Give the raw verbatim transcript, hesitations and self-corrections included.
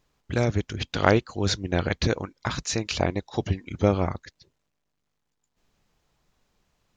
Der Tempel wird durch drei große Minarette und achtzehn kleine Kuppeln überragt.